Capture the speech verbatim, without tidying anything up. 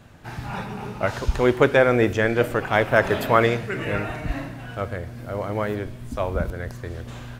Uh, can we put that on the agenda for Kaipak at twenty? And, okay, I, I want you to solve that the next thing.